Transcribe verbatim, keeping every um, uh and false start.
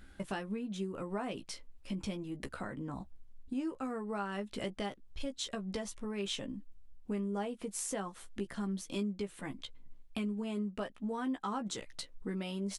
If I read you aright, continued the cardinal, you are arrived at that pitch of desperation when life itself becomes indifferent, and when but one object remains